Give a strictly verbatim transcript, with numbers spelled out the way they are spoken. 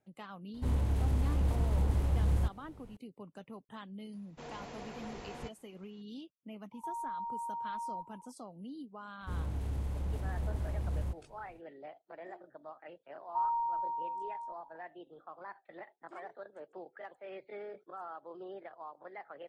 ดังกล่าวนี้ต้องย้ายออกดังชาวบ้านผู้ที่ถือผลกระทบท่านหนึ่งกล่าวต่อวิทยุเอเชียเสรีในวันที่สามพฤษภาคมสองพันยี่สิบสองนี้ว่าที่มาต้นก็จะกลับไปปลูกอ้อยเงินแล้วมาได้แล้วเพิ่นก็บอกไอ้แถวอ๋อว่าเพิ่นเฮ็ดเวียกต่อไปแล้วดินของรัฐซั่นแหละถ้าไปแล้วต้นไปปลูกเครื่องซื้อๆบ่บ่มีแล้วออกหมดแล้วเขาเฮ็ด